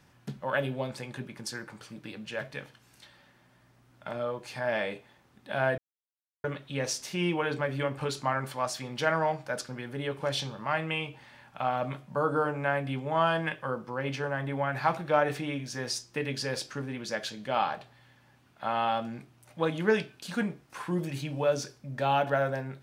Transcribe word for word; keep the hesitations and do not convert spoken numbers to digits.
or any one thing could be considered completely objective. Okay. Uh, E S T, what is my view on postmodern philosophy in general? That's going to be a video question, remind me. Um, Burger ninety-one, or Brager ninety-one, how could God, if he exist, did exist, prove that he was actually God? Um, well, you really, he couldn't prove that he was God rather than